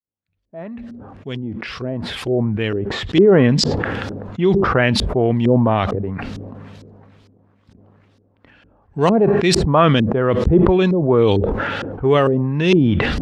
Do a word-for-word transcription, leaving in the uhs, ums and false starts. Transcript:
And when you transform their experience, you'll transform your marketing. Right at this moment, there are people in the world who are in need